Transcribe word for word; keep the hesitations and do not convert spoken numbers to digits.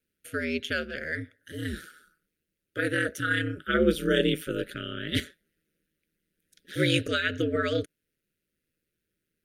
for each other. By that time, I was ready for the comment. Were you glad the world